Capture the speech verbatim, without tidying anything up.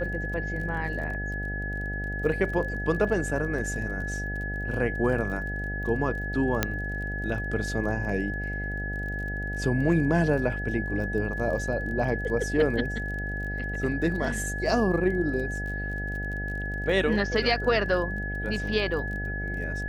porque te parecen malas. Pero es que pon, ponte a pensar en escenas. Recuerda cómo actúan las personas ahí. Son muy malas las películas, de verdad. O sea, las actuaciones son demasiado horribles. Pero... No estoy de acuerdo. Difiero.